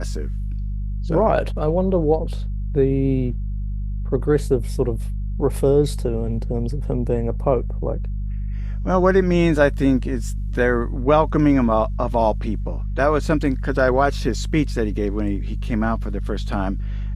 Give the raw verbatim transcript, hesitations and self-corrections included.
So, right. I wonder what the progressive sort of refers to in terms of him being a pope. Like, well, what it means, I think, is they're welcoming him of, of all people. That was something, because I watched his speech that he gave when he, he came out for the first time.